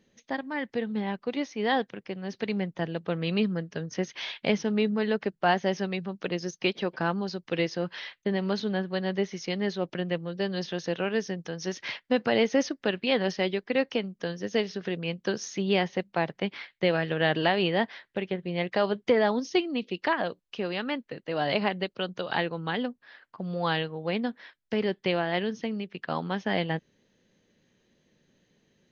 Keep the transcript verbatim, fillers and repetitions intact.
estar mal, pero me da curiosidad, porque no experimentarlo por mí mismo? Entonces, eso mismo es lo que pasa, eso mismo, por eso es que chocamos o por eso tenemos unas buenas decisiones o aprendemos de nuestros errores. Entonces, me parece súper bien. O sea, yo creo que entonces el sufrimiento sí hace parte de valorar la vida, porque al fin y al cabo te da un significado que obviamente te va a dejar de pronto algo malo como algo bueno, pero te va a dar un significado más adelante